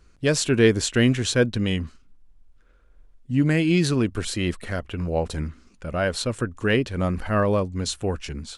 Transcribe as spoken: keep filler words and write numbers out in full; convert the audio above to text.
Yesterday the stranger said to me, "You may easily perceive, Captain Walton, that I have suffered great and unparalleled misfortunes.